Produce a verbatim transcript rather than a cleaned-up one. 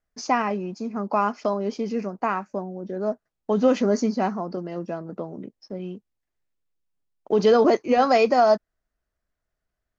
下雨，经常刮风，尤其这种大风，我觉得我做什么兴趣爱好都没有这样的动力，所以我觉得我会人为的